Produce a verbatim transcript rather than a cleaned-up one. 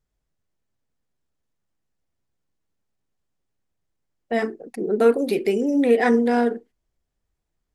Em, thì bọn tôi cũng chỉ tính đi ăn ờ,